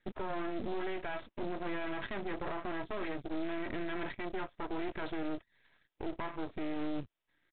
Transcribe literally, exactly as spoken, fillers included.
con muletas una salida de emergencia por razones obvias. En una, en una emergencia facilitas el, el paso sin,